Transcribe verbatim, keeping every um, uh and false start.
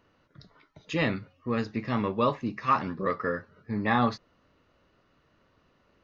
Jim, who has become a wealthy cotton broker, who now